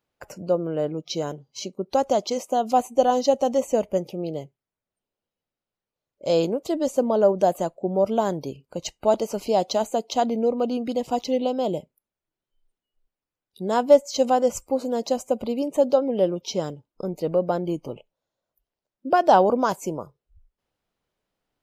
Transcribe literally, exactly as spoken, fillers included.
domnule Lucian, și cu toate acestea v-ați deranjat adeseori pentru mine. Ei, nu trebuie să mă lăudați acum, Orlandi, căci poate să fie aceasta cea din urmă din binefacerile mele. N-aveți ceva de spus în această privință, domnule Lucian? Întrebă banditul. Ba da, urmați-mă.